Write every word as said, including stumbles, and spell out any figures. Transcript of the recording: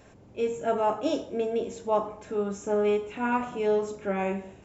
it's about eight minutes' walk to Seletar Hills Drive